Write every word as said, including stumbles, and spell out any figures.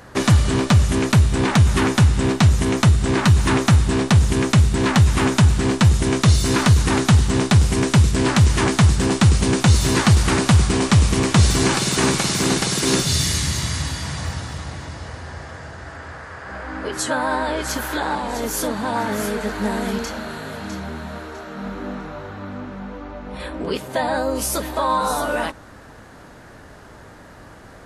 We try to fly so high that night. We fell so far.